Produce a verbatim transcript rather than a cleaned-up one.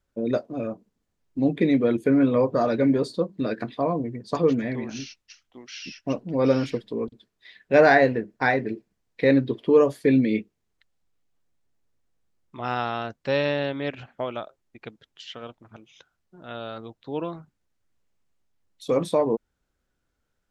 آه، لا آه، ممكن يبقى الفيلم اللي هو بتاع على جنب يا اسطى، لا كان حرامي صاحب المقام يعني. شفتوش شفتوش آه، ولا انا شفتوش. شفته برضه. غادة عادل عادل كانت دكتورة في فيلم ايه؟ مع تامر حو لا، دي كانت بتشتغل في محل. آه دكتورة. سؤال صعب.